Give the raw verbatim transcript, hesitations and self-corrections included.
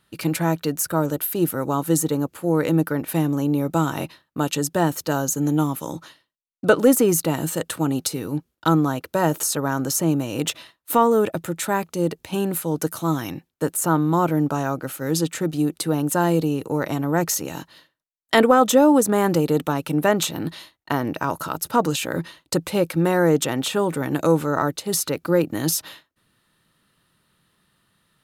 He contracted scarlet fever while visiting a poor immigrant family nearby, much as Beth does in the novel. But Lizzie's death at twenty-two, unlike Beth's around the same age, followed a protracted, painful decline that some modern biographers attribute to anxiety or anorexia. And while Jo was mandated by convention, and Alcott's publisher, to pick marriage and children over artistic greatness,